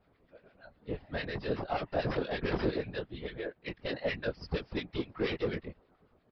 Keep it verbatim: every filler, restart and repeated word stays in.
If managers are passive-aggressive in their behavior, it can end up stifling team creativity.